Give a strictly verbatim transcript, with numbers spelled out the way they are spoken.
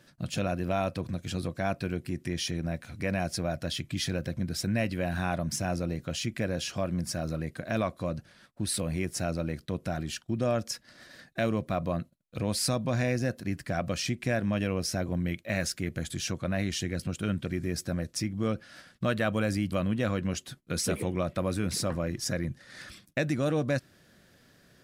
a családi vállalatoknak és azok átörökítésének, a generációváltási kísérletek mindössze negyvenhárom százaléka sikeres, harminc százaléka elakad, huszonhét százalék totális kudarc. Európában rosszabb a helyzet, ritkább a siker, Magyarországon még ehhez képest is sok a nehézség, ezt most öntől idéztem egy cikkből. Nagyjából ez így van, ugye, hogy most összefoglaltam az ön szavai szerint. Eddig arról beszéltünk,